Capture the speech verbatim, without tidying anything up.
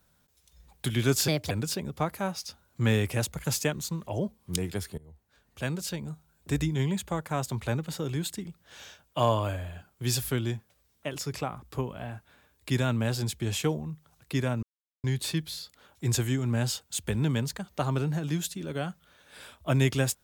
Du lytter til Plantetinget podcast med Kasper Christiansen og Niklas Kingo. Plantetinget, det er din yndlingspodcast om plantebaseret livsstil. Og øh, vi er selvfølgelig altid klar på at give dig en masse inspiration, give dig en nye tips, interviewe en masse spændende mennesker, der har med den her livsstil at gøre. Og Niklas,